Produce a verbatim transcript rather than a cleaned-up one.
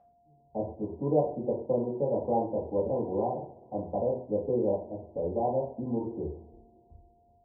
Estructura arquitectònica de planta quadrangular amb parets de pedra escairada i morter.